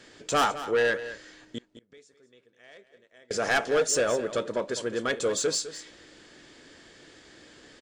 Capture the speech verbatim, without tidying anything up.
top, where you, you basically make an egg, and the egg is a haploid cell. We talked about this with the mitosis.